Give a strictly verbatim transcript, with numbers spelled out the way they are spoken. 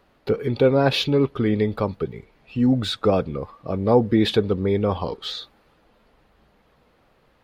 The international cleaning company Hughes Gardner are now based in the Manor House.